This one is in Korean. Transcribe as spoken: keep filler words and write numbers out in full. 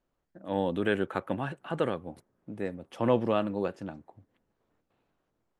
어 노래를 가끔 하 하더라고. 근데 뭐 전업으로 하는 것 같진 않고.